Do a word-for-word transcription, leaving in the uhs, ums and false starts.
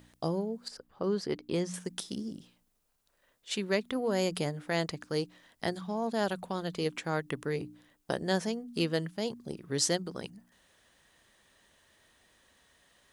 Oh, suppose it is the key. She raked away again frantically and hauled out a quantity of charred debris, but nothing even faintly resembling